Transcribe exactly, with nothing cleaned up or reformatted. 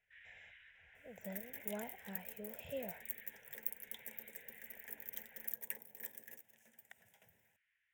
Then why are you here?